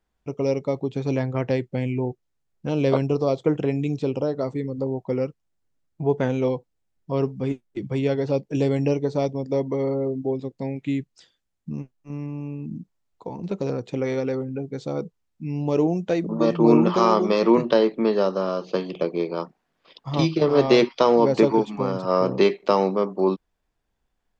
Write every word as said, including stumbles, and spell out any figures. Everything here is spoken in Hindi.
कलर का कुछ ऐसा लहंगा टाइप पहन लो। ना लेवेंडर तो आजकल ट्रेंडिंग चल रहा है काफी, मतलब वो कलर वो पहन लो। और भाई भैया के साथ लेवेंडर के साथ मतलब अ, बोल सकता हूँ कि हम्म, कौन सा कलर अच्छा लगेगा लेवेंडर के साथ? मरून टाइप में, मैरून, मरून कलर हाँ बोल सकते मैरून हैं। टाइप में ज्यादा सही लगेगा। हाँ ठीक है, मैं हाँ, देखता हूँ, अब वैसा देखो कुछ मैं, पहन सकते हाँ, हो। देखता हूँ मैं बोल